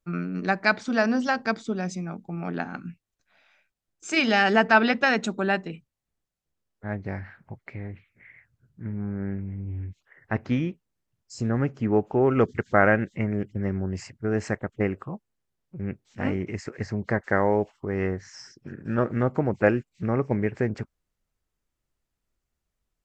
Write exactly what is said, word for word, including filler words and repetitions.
mm, la cápsula, no es la cápsula, sino como la, sí, la, la tableta de chocolate. Ah, ya, ok. Mm, aquí, si no me equivoco, lo preparan en, en el municipio de Zacapelco. Mm, ¿Mm? Ahí es, es un cacao, pues, no, no como tal, no lo convierte en chocolate,